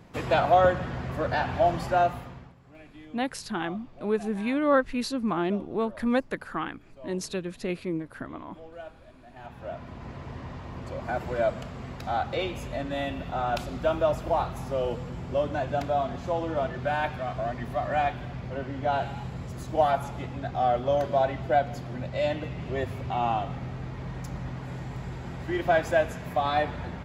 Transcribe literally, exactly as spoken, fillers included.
Hit that hard for at-home stuff. Next time, with a view to our peace of mind, we'll commit the crime instead of taking the criminal. Full rep and a half rep. So halfway up. Uh, eight, and then uh, some dumbbell squats. So loading that dumbbell on your shoulder, on your back, or on your front rack, whatever you got. Some squats, getting our lower body prepped. We're going to end with um, three to five sets, five